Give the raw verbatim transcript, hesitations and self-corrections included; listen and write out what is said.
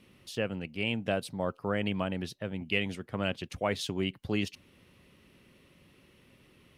seven The Game. That's Mark Randy. My name is Evan Giddings. We're coming at you twice a week. Please